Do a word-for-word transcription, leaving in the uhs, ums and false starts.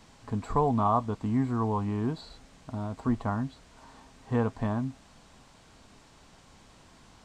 control knob that the user will use, uh, three turns, hit a pin,